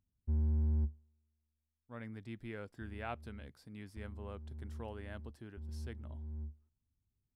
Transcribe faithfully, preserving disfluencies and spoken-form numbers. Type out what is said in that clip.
running the D P O through the Aptomix and use the envelope to control the amplitude of the signal.